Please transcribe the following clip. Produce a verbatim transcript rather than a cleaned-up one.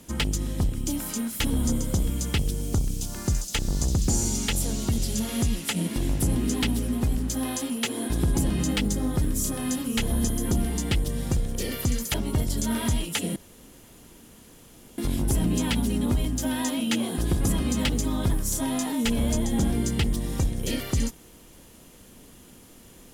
if you fall. Tell me that you like it. Tell me I'm in the empire. Tell me that we're going outside. If you tell me that you like it. Tell me I don't need no invite. Tell me that we're going outside. If you